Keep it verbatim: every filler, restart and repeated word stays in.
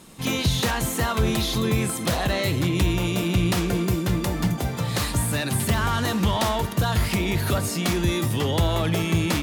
Які щастя вийшли з берегів, серця немов птахи хотіли волі.